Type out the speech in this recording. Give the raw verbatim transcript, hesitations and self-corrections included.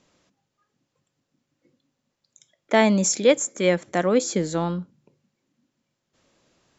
тайны следствия второй сезон